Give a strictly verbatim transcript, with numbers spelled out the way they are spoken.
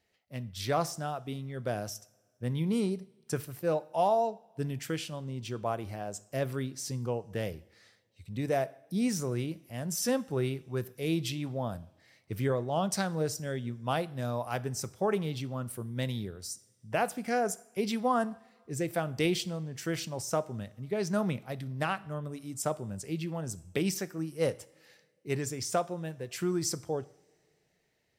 and just not being your best than you need to fulfill all the nutritional needs your body has every single day. You can do that easily and simply with A G one. If you're a longtime listener, you might know I've been supporting A G one for many years. That's because A G one is a foundational nutritional supplement. And you guys know me, I do not normally eat supplements. A G one is basically it. It is a supplement that truly supports